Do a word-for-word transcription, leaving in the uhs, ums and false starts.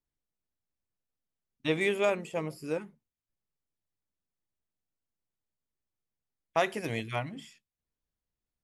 Devi yüz vermiş ama size. Herkese mi yüz vermiş?